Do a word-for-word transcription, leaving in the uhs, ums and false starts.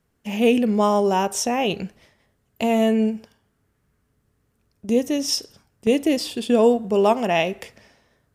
helemaal laat zijn. En dit is, dit is zo belangrijk.